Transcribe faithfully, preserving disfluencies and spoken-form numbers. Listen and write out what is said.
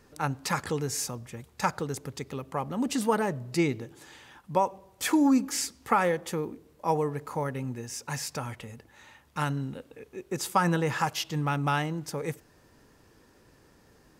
and tackle this subject, tackle this particular problem, which is what I did. About two weeks prior to our recording this, I started. And it's finally hatched in my mind. So if